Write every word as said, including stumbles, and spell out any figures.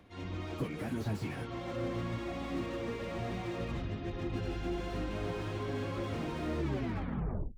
Con Carlos Alsina.